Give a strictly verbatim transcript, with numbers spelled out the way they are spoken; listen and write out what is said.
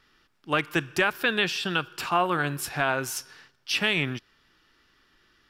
Like the definition of tolerance has changed.